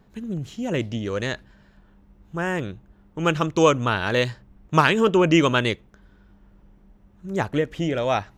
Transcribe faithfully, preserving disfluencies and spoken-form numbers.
แม่งเป็นเหี้ยอะไรดีวะเนี่ยแม่งมันทำตัวหมาเลยหมายังทำตัวดีกว่ามันอีกอยากเรียกพี่แล้วว่ะ